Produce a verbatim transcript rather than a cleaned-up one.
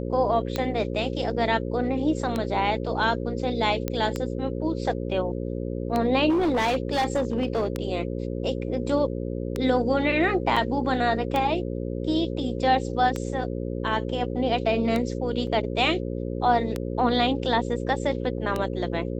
आपको ऑप्शन देते हैं कि अगर आपको नहीं समझ आया तो आप उनसे लाइव क्लासेस में पूछ सकते हो। ऑनलाइन में लाइव क्लासेस भी तो होती हैं। एक जो लोगों ने ना टैबू बना रखा है कि टीचर्स बस आके अपनी अटेंडेंस पूरी करते हैं और ऑनलाइन क्लासेस का सिर्फ इतना मतलब है।